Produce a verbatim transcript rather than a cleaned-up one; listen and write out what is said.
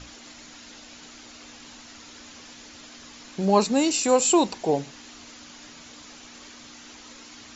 можно еще шутку?